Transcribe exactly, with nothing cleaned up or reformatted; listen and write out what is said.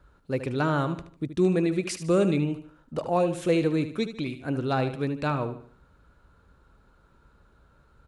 Like a lamp with too many wicks burning, the oil flared away quickly and the light went out.